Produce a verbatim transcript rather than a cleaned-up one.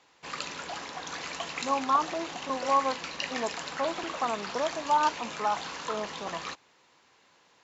No moat ik, sowolle it yn it teken fan in grutte waaromslach stean kinne.